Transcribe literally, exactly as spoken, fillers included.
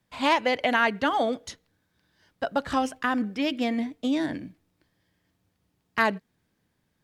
have it and I don't, but because I'm digging in. I